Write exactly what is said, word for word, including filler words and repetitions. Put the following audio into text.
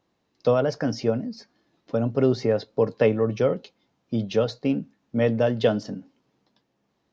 Todas las canciones fueron producidas por Taylor York y Justin Meldal-Johnsen.